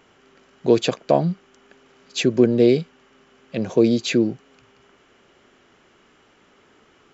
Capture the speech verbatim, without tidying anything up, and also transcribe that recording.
Goh Chok Tong, Chew Boon Lay and Hoey Choo